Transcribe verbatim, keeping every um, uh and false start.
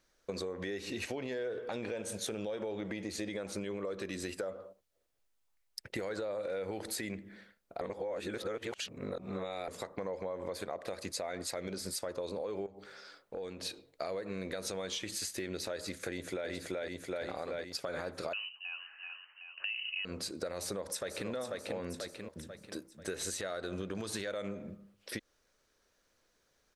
und so. Ich, ich wohne hier angrenzend zu einem Neubaugebiet. Ich sehe die ganzen jungen Leute, die sich da die Häuser äh, hochziehen. Da fragt man auch mal, was für einen Abtrag die zahlen. Die zahlen mindestens zweitausend Euro und arbeiten in einem ganz normalen Schichtsystem. Das heißt, die verdienen vielleicht, vielleicht, vielleicht, vielleicht zweieinhalb, drei. Und dann hast du noch zwei Kinder. Zwei Kinder, und zwei Kinder, zwei Kinder, zwei Kinder. Das ist ja, du, du musst dich ja dann